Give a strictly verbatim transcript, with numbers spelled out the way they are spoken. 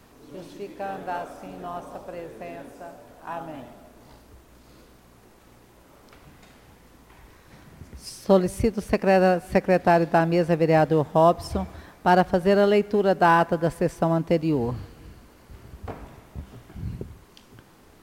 justificando assim nossa presença. Amém. Solicito o secretário da mesa, vereador Robson, para fazer a leitura da ata da sessão anterior.